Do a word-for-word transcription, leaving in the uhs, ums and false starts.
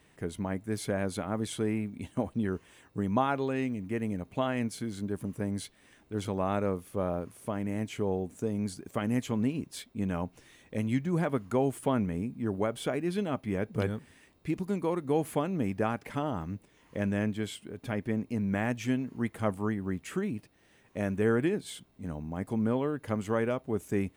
Because, Mike, this has obviously, you know, when you're remodeling and getting in appliances and different things, there's a lot of uh, financial things, financial needs, you know. And you do have a GoFundMe. Your website isn't up yet, but yep. people can go to GoFundMe dot com and then just type in Imagine Recovery Retreat. And there it is. You know, Michael Miller comes right up with the